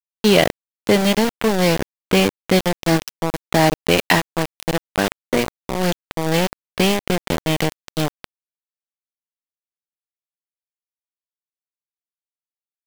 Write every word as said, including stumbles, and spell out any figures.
tener el poder de teletransportarte a cualquier parte o el poder de detener el tiempo.